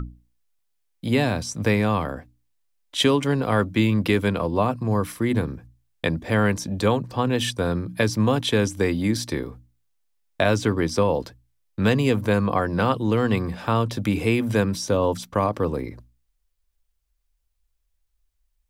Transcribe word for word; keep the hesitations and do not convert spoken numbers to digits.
Yes, they are. Children are being given a lot more freedom, and parents don't punish them as much as they used to. As a result, many of them are not learning how to behave themselves properly.